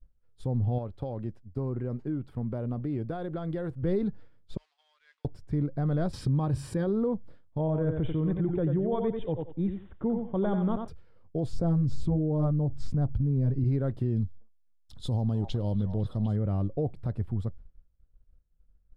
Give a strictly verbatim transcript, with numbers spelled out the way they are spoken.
som har tagit dörren ut från Bernabéu. Däribland Gareth Bale som har gått till M L S. Marcelo har försvunnit. Luka Jovic och Isco har lämnat. Och sen så något snäpp ner i hierarkin så har man gjort sig av med Borja Mayoral och Takefusa